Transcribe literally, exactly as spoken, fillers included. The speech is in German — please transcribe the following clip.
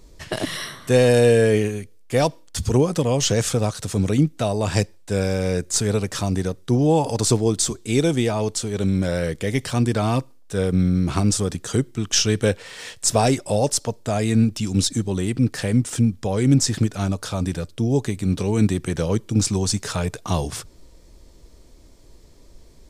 Der Gerd Bruder, Chefredakteur vom Rheintaler, hat äh, zu ihrer Kandidatur oder sowohl zu ihr wie auch zu ihrem äh, Gegenkandidat ähm, Hans-Rudi Köppel geschrieben: Zwei Ortsparteien, die ums Überleben kämpfen, bäumen sich mit einer Kandidatur gegen drohende Bedeutungslosigkeit auf.